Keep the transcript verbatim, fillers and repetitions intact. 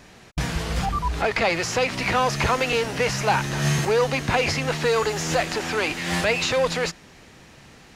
Okay, the safety car's coming in this lap. We'll be pacing the field in sector three. Make sure to